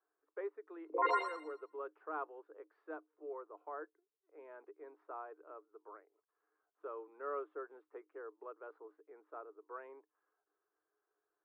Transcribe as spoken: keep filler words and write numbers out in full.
It's basically anywhere where the blood travels except for the heart and inside of the brain. So neurosurgeons take care of blood vessels inside of the brain.